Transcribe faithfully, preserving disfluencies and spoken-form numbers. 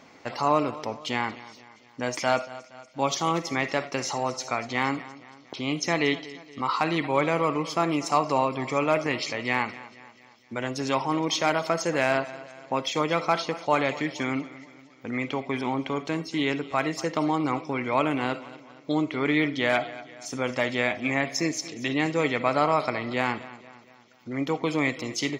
tavallud topgan. Dastlab boshlang'ich maktabda savod chiqargan, keyinchalik mahalliy boylar va ruslarning savdo do'konlarida ishlagan. Birinchi jahon urushi arafasida podshohga qarshi faoliyati uchun bir ming to'qqiz yuz o'n to'rtinchi yil politsiya tomonidan qo'lga olinib, o'n to'rt yilga Sibirdagi Neyatsinsk degan joyga badarg'a qilingan. bir ming to'qqiz yuz o'n yettinchi yil